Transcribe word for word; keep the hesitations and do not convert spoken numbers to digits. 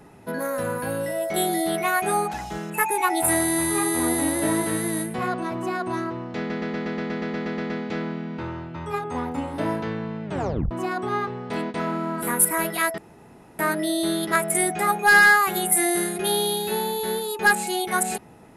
前平の桜水ささやかみ松川泉橋の